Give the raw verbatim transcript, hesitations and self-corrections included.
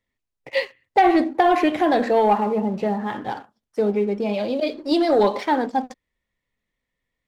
但是当时看的时候我还是很震撼的，就这个电影，因为因为我看了它